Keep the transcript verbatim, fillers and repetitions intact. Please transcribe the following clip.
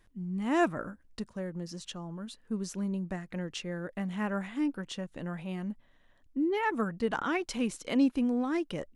"Never," declared Missus Chalmers, who was leaning back in her chair and had her handkerchief in her hand. "Never did I taste anything like it.